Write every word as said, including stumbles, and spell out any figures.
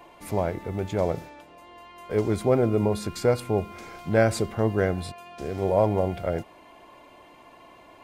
flight of Magellan. It was one of the most successful NASA programs in a long, long time.